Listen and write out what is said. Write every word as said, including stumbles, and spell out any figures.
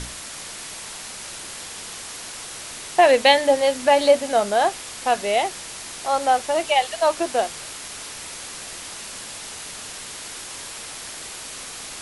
Tabii benden ezberledin onu. Tabii. Ondan sonra geldin okudun.